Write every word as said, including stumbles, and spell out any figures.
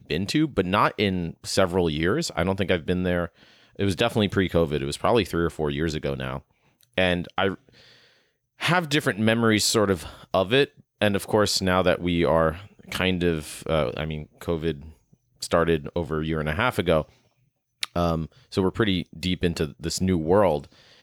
been to, but not in several years. I don't think I've been there. It was definitely pre-COVID. It was probably three or four years ago now. And I have different memories sort of of it. And of course, now that we are kind of, uh, I mean, COVID started over a year and a half ago. Um, so we're pretty deep into this new world.